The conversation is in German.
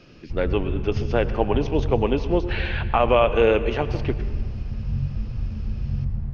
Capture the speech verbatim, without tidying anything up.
Die sind halt so, das ist halt Kommunismus, Kommunismus. Aber äh, ich habe das Gefühl,